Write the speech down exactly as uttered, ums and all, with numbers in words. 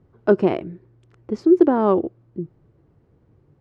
Okay, this one's about